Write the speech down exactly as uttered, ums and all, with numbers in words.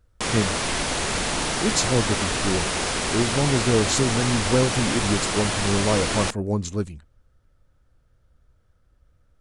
Him. It's hard to be poor, as long as there are so many wealthy idiots one can rely upon for one's living.